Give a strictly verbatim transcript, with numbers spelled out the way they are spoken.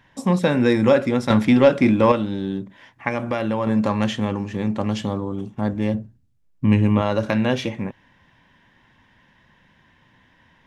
مثلا زي دلوقتي، مثلا في دلوقتي اللي هو الحاجات بقى اللي هو الانترناشونال ومش الانترناشونال والحاجات دي، مش ما دخلناش احنا.